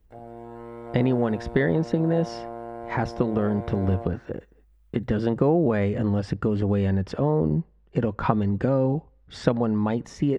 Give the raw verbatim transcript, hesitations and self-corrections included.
Anyone experiencing this has to learn to live with it. It doesn't go away unless it goes away on its own. It'll come and go. Someone might see it